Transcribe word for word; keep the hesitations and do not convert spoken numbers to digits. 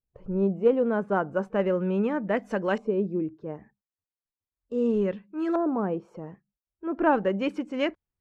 неделю назад заставил меня дать согласие Юльке. Ир, не ломайся. Ну правда, десять лет